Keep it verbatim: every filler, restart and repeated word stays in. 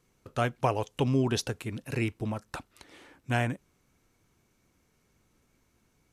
tai valottomuudestakin riippumatta. Näin